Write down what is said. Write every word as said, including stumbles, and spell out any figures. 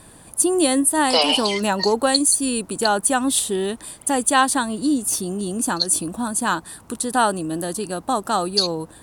今年在这种两国关系比较僵持，再加上疫情影响的情况下，不知道你们的这个报告又